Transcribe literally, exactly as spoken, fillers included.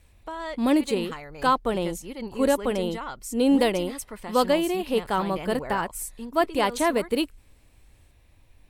म्हणजे कापणे, खुरपणे, निंदणे वगैरे हे कामं करतात व त्याच्या व्यतिरिक्त